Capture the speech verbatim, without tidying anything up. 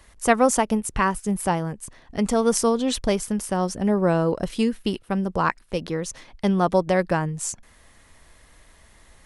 Several seconds passed in silence, until the soldiers placed themselves in a row a few feet from the black figures and leveled their guns.